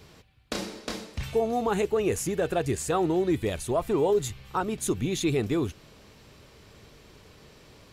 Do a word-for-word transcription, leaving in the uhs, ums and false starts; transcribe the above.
Com uma reconhecida tradição no universo off-road, a Mitsubishi rendeu